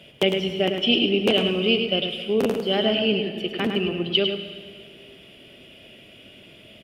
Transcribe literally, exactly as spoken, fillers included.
Yagize ati “Ibibera muri Darfur byarahindutse kandi mu buryo